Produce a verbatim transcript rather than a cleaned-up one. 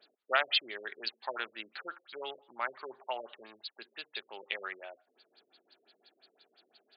Brashear is part of the Kirksville Micropolitan Statistical Area.